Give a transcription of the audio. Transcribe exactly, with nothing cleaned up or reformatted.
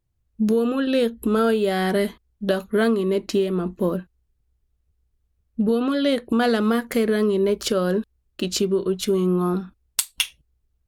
Bur mulik ma oyare dok rangine tye mapol. Bur mulik ma lamakke rangine col kicibo ocung i ngom.